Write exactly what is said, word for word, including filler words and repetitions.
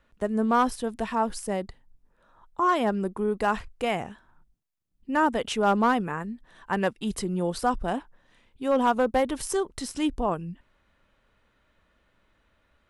Then the master of the house said, "I am the Gruagach Gaire. Now that you are my man, and have eaten your supper, you'll have a bed of silk to sleep on."